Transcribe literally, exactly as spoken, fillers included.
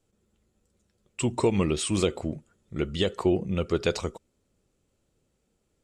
Tout comme le suzaku, le byakko ne peut être construit.